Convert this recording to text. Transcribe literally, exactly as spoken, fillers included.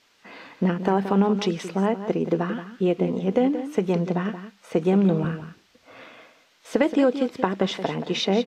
Na telefónnom čísle tri dva jeden jeden sedem dva sedem nula. Svätý otec pápež František